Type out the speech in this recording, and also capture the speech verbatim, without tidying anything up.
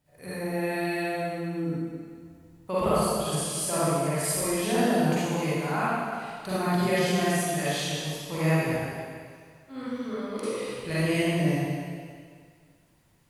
po prostu przez historię, jak spojrzymy na człowieka, to makijaż męski też się pojawia. Mm-hmm. Plemienny,